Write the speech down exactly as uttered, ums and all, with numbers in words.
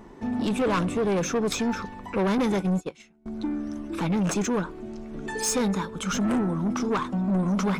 一句两句的也说不清楚，我晚点再给你解释。反正你记住了，现在我就是慕容朱婉，慕容朱婉